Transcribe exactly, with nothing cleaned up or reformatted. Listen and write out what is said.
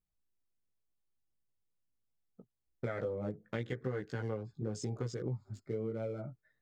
Claro, hay, hay que aprovechar los, los cinco segundos que dura la,